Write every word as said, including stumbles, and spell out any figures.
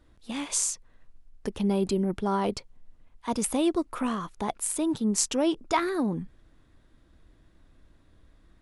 "Yes," the Canadian replied. "A disabled craft that's sinking straight down."